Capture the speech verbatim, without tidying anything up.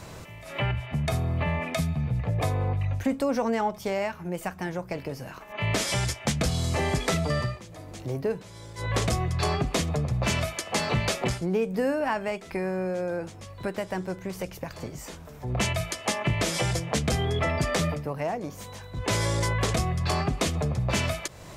Plutôt journée entière, mais certains jours quelques heures. Les deux. Les deux avec euh, peut-être un peu plus d'expertise. Plutôt réaliste.